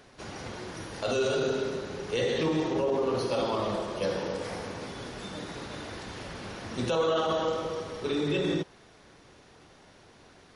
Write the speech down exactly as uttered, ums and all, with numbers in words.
അത് ഏറ്റവും കുറവുള്ള ഒരു സ്ഥലമാണ് കേരളം. ഇത്തവണ ഒരു ഇന്ത്യൻ